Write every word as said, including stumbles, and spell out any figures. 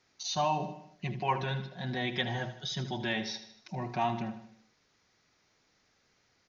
so important and they can have simple days or a counter.